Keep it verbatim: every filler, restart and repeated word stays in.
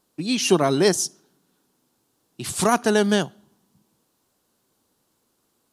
Ei și-au ales. E fratele meu.